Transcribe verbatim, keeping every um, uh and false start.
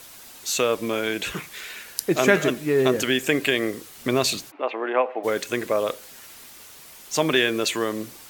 serve mode. It's and, tragic, and, yeah, yeah. And to be thinking, I mean, that's just, that's a really helpful way to think about it. Somebody in this room